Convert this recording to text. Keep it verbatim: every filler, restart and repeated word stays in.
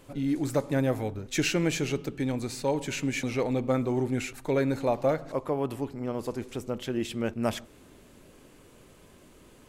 i uzdatniania wody. Cieszymy się, że te pieniądze są, cieszymy się, że one będą również w kolejnych latach. Około dwóch milionów złotych przeznaczyliśmy na